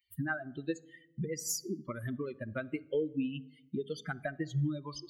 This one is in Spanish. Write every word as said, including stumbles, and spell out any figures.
nada. Entonces ves, por ejemplo, el cantante Obi y otros cantantes nuevos